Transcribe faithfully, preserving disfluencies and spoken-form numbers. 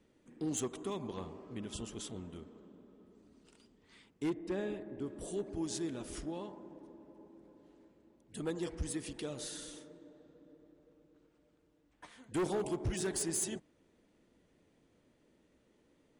onze octobre mille neuf cent soixante-deux était de proposer la foi de manière plus efficace, de rendre plus accessible